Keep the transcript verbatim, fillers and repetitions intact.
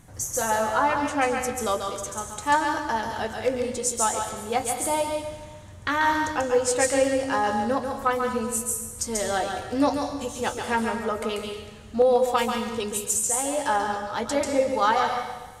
So I am trying to vlog this half term. Um, I've only just started from yesterday, and I'm really struggling. Um, not finding things to like, not, not picking up the camera and vlogging, more finding things to say. Um, I don't know why. I,